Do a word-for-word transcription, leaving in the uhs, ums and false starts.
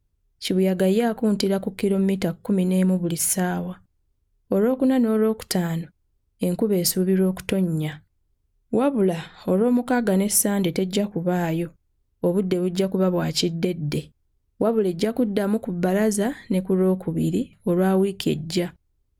Kibuyaga ye akuntira ku kilomita kkumi n'emu buli ssaawa. Olwokuna n'olwokutaano enkuba esuubirwa okutonnya. Wabula olw'omukaaga ne Ssande tejja kubaayo, obudde bujja kuba bwa kiddedde. Wabula ejja kuddamu ku bbalaza ne ku lwokubiri olwa wiiki ejja.